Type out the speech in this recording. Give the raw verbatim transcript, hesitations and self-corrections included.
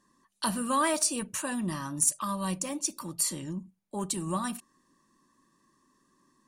A variety of pronouns are identical to or derived